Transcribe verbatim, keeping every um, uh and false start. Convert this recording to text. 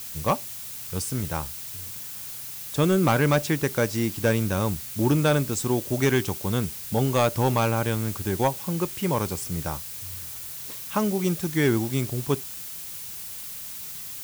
인가? 였습니다. 저는 말을 마칠 때까지 기다린 다음 모른다는 뜻으로 고개를 젓고는 뭔가 더 말하려는 그들과 황급히 멀어졌습니다. 한국인 특유의 외국인 공포